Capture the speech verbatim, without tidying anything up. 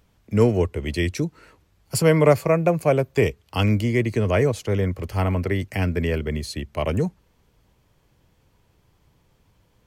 Know what വിജയിച്ചു. അസമയം referendum ഫലത്തെ അംഗീകരിക്കുന്നതായി Australian പ്രധാനമന്ത്രി ആന്റണി അൽബനീസി പറഞ്ഞു.